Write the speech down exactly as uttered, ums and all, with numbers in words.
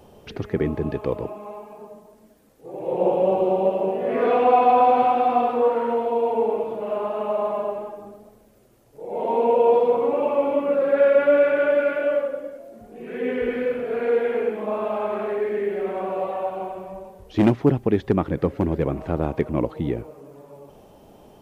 Estos que venden de todo. Si no fuera por este magnetófono de avanzada tecnología,